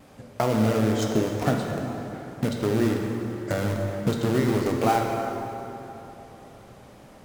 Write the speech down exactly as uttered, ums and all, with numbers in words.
elementary school principal, Mister Reed, and Mister Reed was a black